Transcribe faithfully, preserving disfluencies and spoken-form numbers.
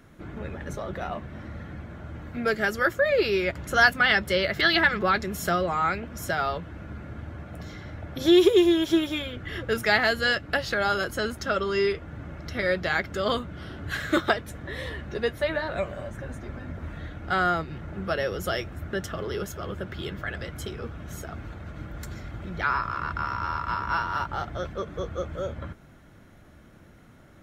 we might as well go. Because we're free. So that's my update. I feel like I haven't vlogged in so long, so. This guy has a, a shirt on that says totally pterodactyl. What? Did it say that? I don't know, that's kind of stupid. Um, but it was like, the totally was spelled with a P in front of it too, so. Yeah.